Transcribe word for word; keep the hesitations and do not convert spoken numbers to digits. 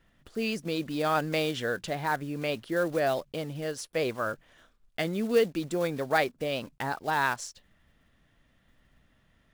pleased me beyond measure to have you make your will in his favor, and you would be doing the right thing at last.